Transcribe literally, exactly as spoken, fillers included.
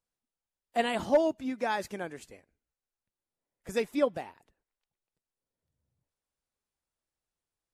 And I hope you guys can understand, because I feel bad.